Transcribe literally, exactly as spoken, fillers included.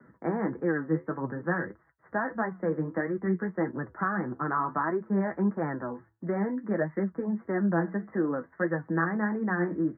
and irresistible desserts. Start by saving thirty-three percent with Prime on all body care and candles. Then get a fifteen stem bunch of tulips for just nine ninety-nine each